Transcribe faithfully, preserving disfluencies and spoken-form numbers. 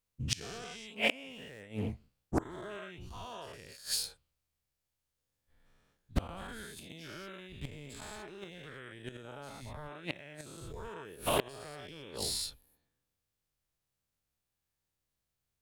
journeying flying hawks, barking tired among and worthless.